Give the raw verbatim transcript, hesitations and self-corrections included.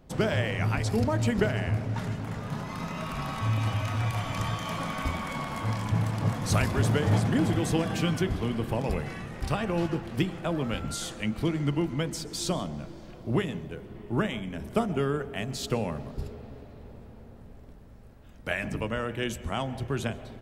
Bay High School Marching Band. Cypress Bay's musical selections include the following. Titled The Elements, including the movements Sun, Wind, Rain, Thunder, and Storm. Bands of America is proud to present